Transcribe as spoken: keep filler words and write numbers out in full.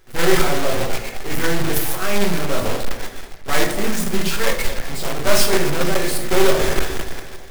very high level, a very defined level, right? Is the trick. And so the best way to know that is to go to